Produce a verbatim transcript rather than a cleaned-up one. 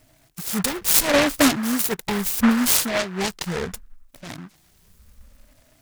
If you don't say, don't use it as smooth share record, then